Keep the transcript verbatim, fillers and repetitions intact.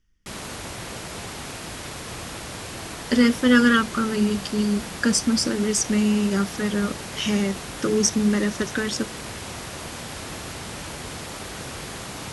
refer अगर आपका वही है कि कस्टमर सर्विस में या फिर है तो इसमें मैं रेफ़र कर सकती